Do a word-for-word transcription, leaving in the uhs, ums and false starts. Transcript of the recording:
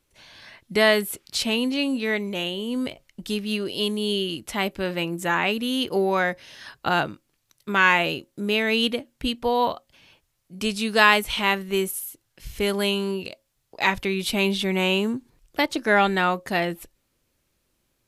Does changing your name give you any type of anxiety? Or um, my married people, did you guys have this feeling after you changed your name? Let your girl know, because